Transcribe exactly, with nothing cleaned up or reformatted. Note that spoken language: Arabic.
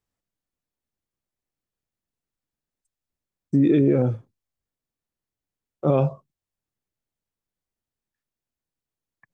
دي ايه؟ اه. آه.